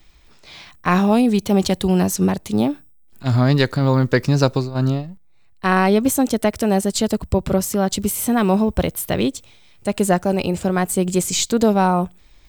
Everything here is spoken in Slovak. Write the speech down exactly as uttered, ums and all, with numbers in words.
Ahoj, vítame ťa tu u nás v Martine. Ahoj, ďakujem veľmi pekne za pozvanie. A ja by som ťa takto na začiatok poprosila, či by si sa nám mohol predstaviť také základné informácie, kde si študoval,